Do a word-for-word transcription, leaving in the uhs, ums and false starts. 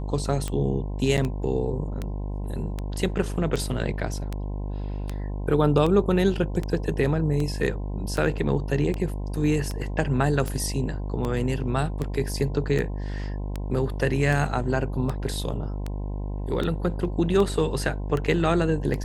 cosas a su tiempo. Siempre fue una persona de casa. Pero cuando hablo con él respecto a este tema, él me dice, sabes que me gustaría que tuviese estar más en la oficina, como venir más, porque siento que me gustaría hablar con más personas. Igual lo encuentro curioso, o sea, porque él lo habla desde la